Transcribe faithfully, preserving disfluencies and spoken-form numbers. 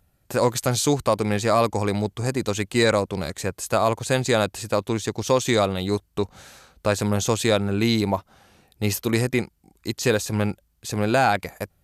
Oikeastaan se suhtautuminen siihen alkoholiin muuttui heti tosi kieroutuneeksi, että sitä alkoi sen sijaan, että sitä tulisi joku sosiaalinen juttu tai semmoinen sosiaalinen liima, niin se tuli heti itselle semmoinen, semmoinen lääke, että